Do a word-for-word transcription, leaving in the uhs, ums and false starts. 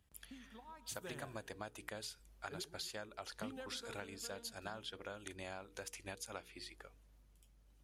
S'apliquen matemàtiques, en especial els càlculs realitzats en àlgebra lineal destinats a la física.